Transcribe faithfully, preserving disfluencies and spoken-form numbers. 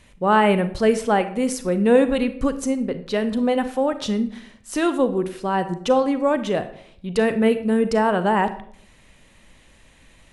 Why, in a place like this, where nobody puts in but gentlemen a fortune, silver would fly the Jolly Roger. You don't make no doubt of that.